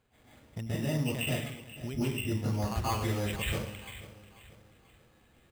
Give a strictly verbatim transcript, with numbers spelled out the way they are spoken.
And then we'll check which is the more popular choice.